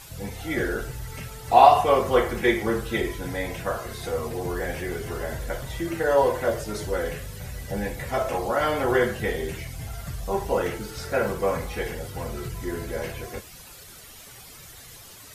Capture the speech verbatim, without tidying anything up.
And here, off of like the big rib cage, the main carcass. So what we're going to do is we're going to cut two parallel cuts this way, and then cut around the rib cage. Hopefully, because it's kind of a bony chicken. It's one of those beard guy chickens.